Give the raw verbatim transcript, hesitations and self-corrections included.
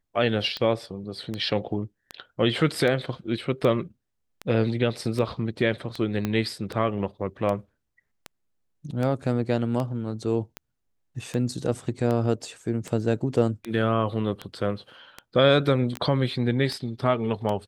einer Straße und das finde ich schon cool. Aber ich würde dir einfach, ich würde dann ähm, die ganzen Sachen mit dir einfach so in den nächsten Tagen nochmal planen. Ja, können wir gerne machen. Also, ich finde, Südafrika hört sich auf jeden Fall sehr gut an. Ja, hundert Prozent. Daher, dann komme ich in den nächsten Tagen nochmal auf